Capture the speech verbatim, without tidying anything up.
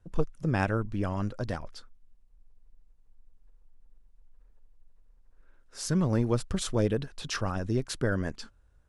put the matter beyond a doubt. Semele was persuaded to try the experiment.